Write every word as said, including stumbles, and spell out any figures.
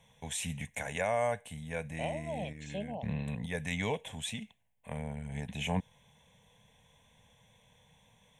aussi du kayak, il y a Ah, des, excellent. hum, il y a des yachts aussi. Euh, il y a des gens